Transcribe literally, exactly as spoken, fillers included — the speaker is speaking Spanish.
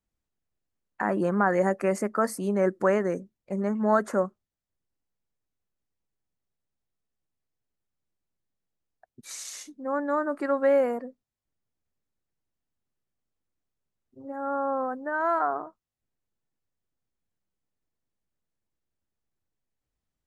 Ay, Emma, deja que él se cocine, él puede. Él no es mocho. Shh, no, no, no quiero ver. No, no.